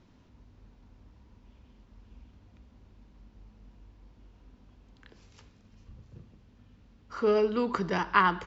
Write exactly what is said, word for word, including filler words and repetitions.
和 looked up